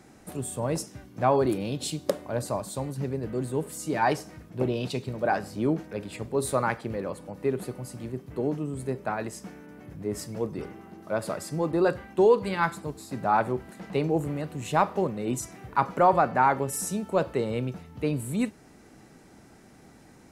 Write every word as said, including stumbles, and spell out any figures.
Construções da Oriente. Olha só, somos revendedores oficiais do Oriente aqui no Brasil. Aqui, deixa eu posicionar aqui melhor os ponteiros para você conseguir ver todos os detalhes desse modelo. Olha só, esse modelo é todo em aço inoxidável, tem movimento japonês, a prova d'água cinco A T M, tem vidro